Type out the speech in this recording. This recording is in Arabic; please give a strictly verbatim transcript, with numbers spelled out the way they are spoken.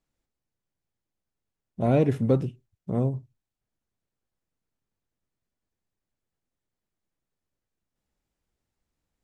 عارف بدل. اه.